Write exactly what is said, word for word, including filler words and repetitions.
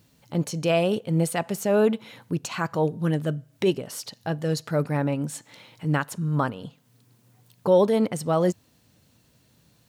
And today, in this episode, we tackle one of the biggest of those programmings, and that's money. Golden, as well as